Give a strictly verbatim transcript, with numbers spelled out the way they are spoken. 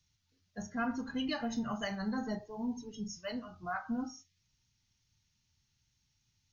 Es kam zu kriegerischen Auseinandersetzungen zwischen Sven und Magnus.